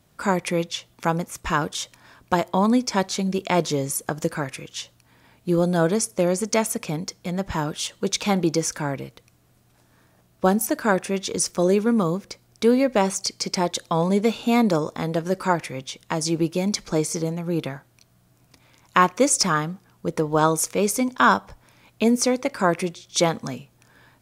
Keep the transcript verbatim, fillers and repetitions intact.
cartridge from its pouch by only touching the edges of the cartridge. You will notice there is a desiccant in the pouch which can be discarded. Once the cartridge is fully removed, do your best to touch only the handle end of the cartridge as you begin to place it in the reader. At this time, with the wells facing up, insert the cartridge gently.